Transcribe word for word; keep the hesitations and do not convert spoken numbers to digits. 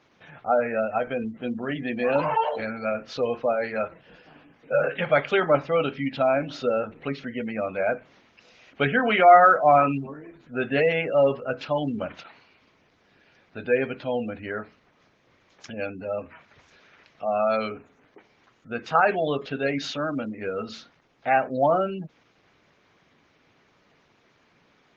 I, uh, I've been, been breathing in, and uh, so if I, uh, uh, if I clear my throat a few times, uh, please forgive me on that. But here we are on the Day of Atonement, the Day of Atonement here, and uh, uh, the title of today's sermon is At One